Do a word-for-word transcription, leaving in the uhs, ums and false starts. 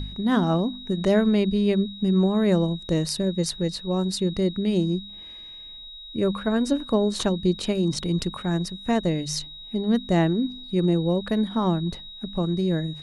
now that there may be a memorial of the service which once you did me, your crowns of gold shall be changed into crowns of feathers, and with them you may walk unharmed upon the earth.